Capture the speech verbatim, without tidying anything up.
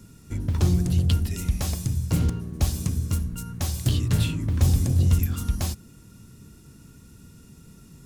Pour me dicter. Qui es-tu pour me dire?